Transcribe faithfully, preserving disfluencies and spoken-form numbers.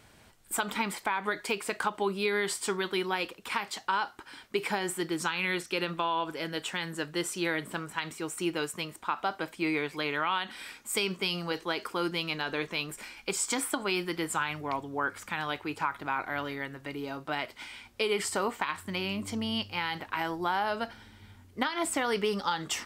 Sometimes fabric takes a couple years to really like catch up because the designers get involved in the trends of this year, and sometimes you'll see those things pop up a few years later on. Same thing with like clothing and other things. It's just the way the design world works, kind of like we talked about earlier in the video, but it is so fascinating to me, and I love not necessarily being on